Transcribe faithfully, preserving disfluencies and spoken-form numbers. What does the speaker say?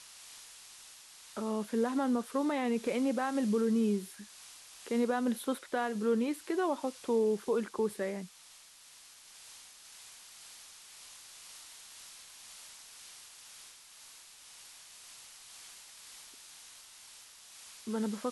اه، في اللحمة المفرومة يعني كأني بعمل بولونيز. كأني بعمل الصوص بتاع البولونيز كده واحطه فوق الكوسة يعني. ما انا بفكر